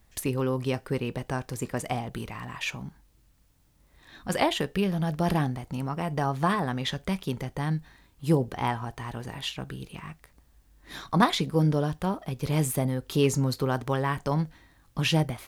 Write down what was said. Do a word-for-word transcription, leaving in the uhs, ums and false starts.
pszichológia körébe tartozik az elbírálásom. Az első pillanatban rám vetné magát, de a vállam és a tekintetem jobb elhatározásra bírják. A másik gondolata, egy rezzenő kézmozdulatból látom, a zsebe